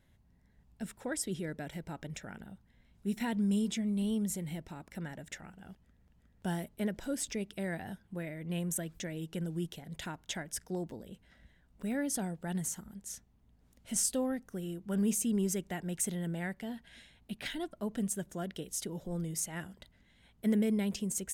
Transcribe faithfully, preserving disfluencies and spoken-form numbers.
Of course we hear about hip-hop in Toronto. We've had major names in hip-hop come out of Toronto. But in a post-Drake era, where names like Drake and The Weeknd top charts globally, where is our renaissance? Historically, when we see music that makes it in America, it kind of opens the floodgates to a whole new sound. In the mid nineteen sixties,